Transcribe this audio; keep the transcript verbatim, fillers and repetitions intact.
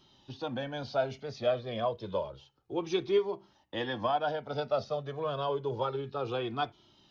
também mensagens especiais em outdoors. O objetivo é elevar a representação de Blumenau e do Vale do Itajaí na